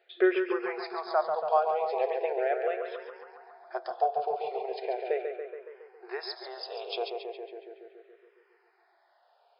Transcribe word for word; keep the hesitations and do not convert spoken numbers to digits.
Spiritual briefings, philosophical ponderings, and everything ramblings at the Hopeful Humanist Cafe. This is a just...